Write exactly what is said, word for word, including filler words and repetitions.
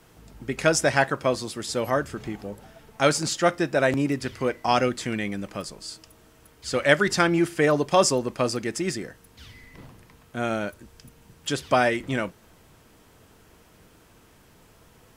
because the hacker puzzles were so hard for people, I was instructed that I needed to put auto-tuning in the puzzles. So every time you fail the puzzle, the puzzle gets easier. Uh, just by, you know,